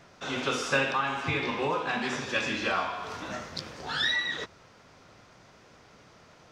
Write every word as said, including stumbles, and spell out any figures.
You've just said, I'm Theo Laborde and this is Jessie Zhao.